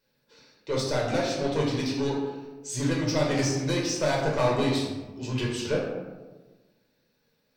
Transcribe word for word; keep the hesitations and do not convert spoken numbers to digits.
gösterdiler. Moto ikideki bu zirve mücadelesinde ikisi de ayakta kaldığı için uzunca bir süre.